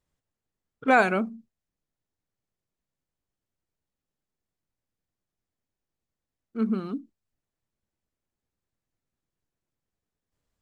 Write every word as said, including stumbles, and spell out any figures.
Claro. Ujú.